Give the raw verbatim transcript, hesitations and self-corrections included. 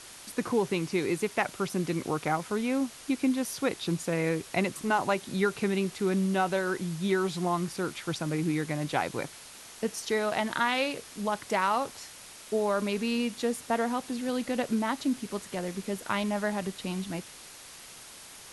The cool thing too is if that person didn't work out for you, you can just switch and say, and it's not like you're committing to another years long search for somebody who you're going to jive with. It's true. And I lucked out, or maybe just BetterHelp is really good at matching people together because I never had to change my